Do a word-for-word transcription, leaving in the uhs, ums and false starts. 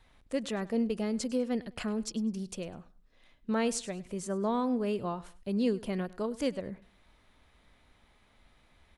The dragon began to give an account in detail. "My strength is a long way off, and you cannot go thither.